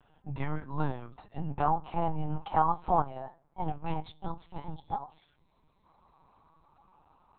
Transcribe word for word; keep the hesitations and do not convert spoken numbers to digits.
Garrett lived in Bell Canyon, California, and a ranch built for himself.